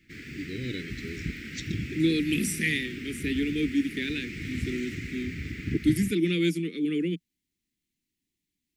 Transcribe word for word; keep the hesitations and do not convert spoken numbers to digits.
¿Y cómo habrán hecho eso? No, no sé, no sé, yo nomás vi y dije, ala, ¿tú hiciste alguna vez una, alguna broma?